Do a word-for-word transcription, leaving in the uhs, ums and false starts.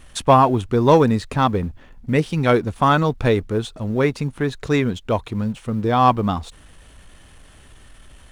Spark was below in his cabin, making out the final papers and waiting for his clearance documents from the harbour master.